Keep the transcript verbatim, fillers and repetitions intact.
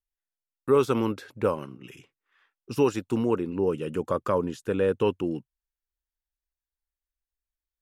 Rosamund Darnley, suosittu muodin luoja, joka kaunistelee totuutta.